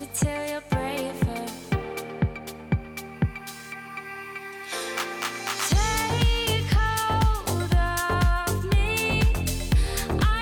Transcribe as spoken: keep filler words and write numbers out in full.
till you're braver.